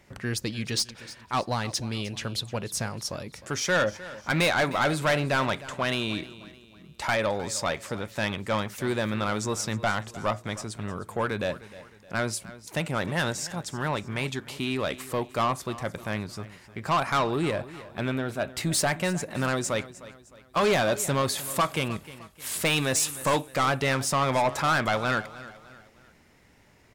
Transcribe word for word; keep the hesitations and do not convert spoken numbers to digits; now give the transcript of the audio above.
that you just outlined to me in terms of what it sounds like. For sure. I mean, I, I was writing down like twenty titles like for the thing and going through them, and then I was listening back to the rough mixes when we recorded it, and I was thinking like, man, this has got some real like major key like folk gospel type of things. You could call it Hallelujah. And then there was that two seconds, and then I was like, oh yeah, that's the most fucking famous folk goddamn song of all time by Leonard